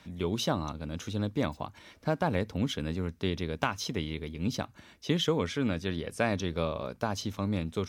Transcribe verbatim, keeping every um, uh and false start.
流向啊可能出现了变化，它带来同时呢就是对这个大气的一个影响。其实首尔市呢就是也在这个大气方面做出